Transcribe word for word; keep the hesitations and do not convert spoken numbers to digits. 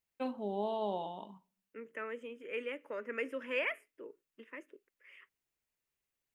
Que horror. Então a gente ele é contra, mas o resto, ele faz tudo.